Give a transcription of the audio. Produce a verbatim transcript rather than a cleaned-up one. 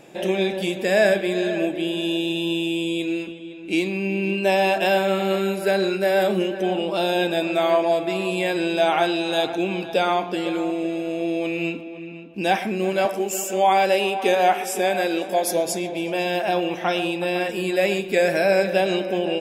الكتاب المبين إنا أنزلناه قرآنا عربيا لعلكم تعقلون نحن نقص عليك أحسن القصص بما أوحينا إليك هذا القرآن